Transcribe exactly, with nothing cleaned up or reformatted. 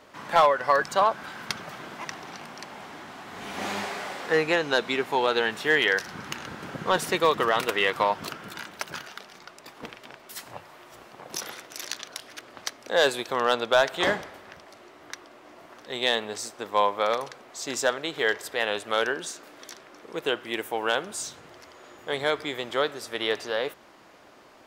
powered hardtop. And again, the beautiful leather interior. Let's take a look around the vehicle. As we come around the back here, again, this is the Volvo C seventy here at Spanos Motors with their beautiful rims. And we hope you've enjoyed this video today.